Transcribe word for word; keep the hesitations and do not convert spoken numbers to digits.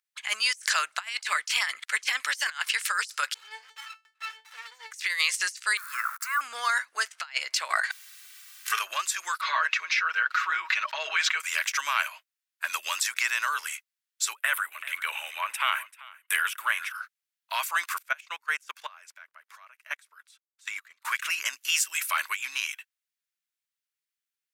and use code Viator ten for ten percent off your first book. Experiences for you. Do more with Viator. For the ones who work hard to ensure their crew can always go the extra mile, and the ones who get in early so everyone can go home on time, there's Grainger, offering professional-grade supplies backed by product experts so you can quickly and easily find what you need.